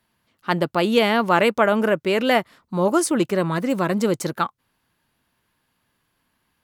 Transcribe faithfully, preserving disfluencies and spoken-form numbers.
அந்த பையன் வரைபடம்ங்கிற பேர்ல முகம் சுளிக்கிற மாதிரி வரைஞ்சு வச்சிருக்கான்.